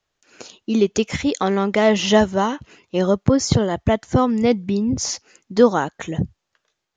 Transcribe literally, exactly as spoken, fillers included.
Il est écrit en langage Java et repose sur la plateforme NetBeans d'Oracle.